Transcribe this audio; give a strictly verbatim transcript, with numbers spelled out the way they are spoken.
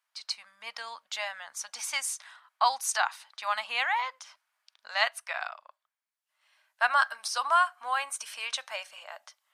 to two Middle German. So this is old stuff. Do you want to hear it? Let's go. Wenn man im Sommer morgens die Filterpfeife hört,